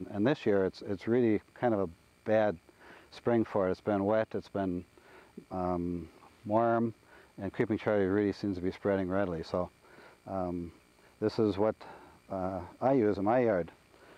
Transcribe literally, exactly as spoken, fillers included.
And this year it's, it's really kind of a bad spring for it. It's been wet, it's been um, warm, and Creeping Charlie really seems to be spreading readily. So um, this is what uh, I use in my yard.